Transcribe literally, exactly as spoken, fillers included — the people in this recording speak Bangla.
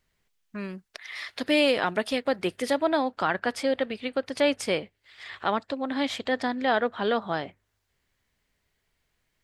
হুম। তবে আমরা কি একবার দেখতে যাব না ও কার কাছে ওটা বিক্রি করতে চাইছে? আমার তো মনে হয় সেটা জানলে আরো ভালো হয়।